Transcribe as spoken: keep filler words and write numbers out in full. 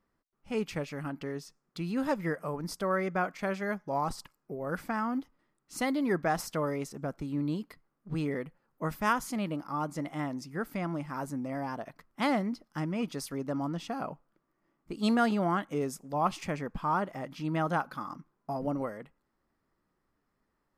Hey treasure hunters, do you have your own story about treasure lost or found? Send in your best stories about the unique, weird, or fascinating odds and ends your family has in their attic, and I may just read them on the show. The email you want is lost treasure pod at gmail dot com, all one word.